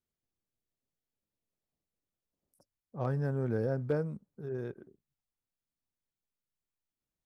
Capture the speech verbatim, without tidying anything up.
Aynen öyle. Yani ben e,